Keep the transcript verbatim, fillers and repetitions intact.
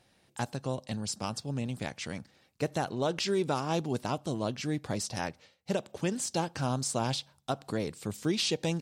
ethical, and responsible manufacturing. Get that luxury vibe without the luxury price tag. Hit up quince.com slash upgrade for free shipping